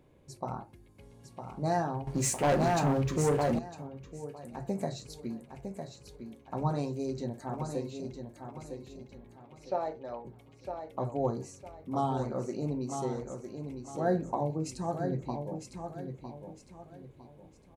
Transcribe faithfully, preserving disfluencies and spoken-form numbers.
Spot. Spot. Now he's slightly turned towards me. I think I should speak. I think I should speak. I want to engage in a conversation. In a conversation. Side note. A voice, mine, or the enemy says, or the enemy says, why are you always talking to people? Always talking to people.